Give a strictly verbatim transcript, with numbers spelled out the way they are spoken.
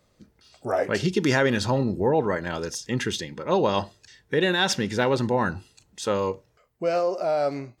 Right. Like, he could be having his own world right now that's interesting. But, oh, well. They didn't ask me because I wasn't born. So. Well, um,